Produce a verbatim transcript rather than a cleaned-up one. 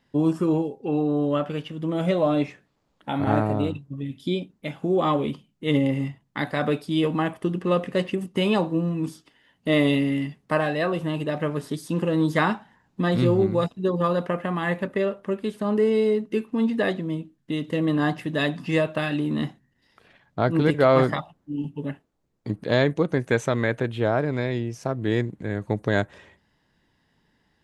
Uso o, o aplicativo do meu relógio. A marca Ah, dele, vou ver aqui, é Huawei. É, acaba que eu marco tudo pelo aplicativo. Tem alguns é, paralelos, né, que dá para você sincronizar, mas eu uhum. gosto de usar o da própria marca pela, por questão de, de comodidade mesmo, de terminar a atividade e já tá ali, né? Ah, que Não ter que legal. passar por um lugar. É importante ter essa meta diária, né? E saber, é, acompanhar.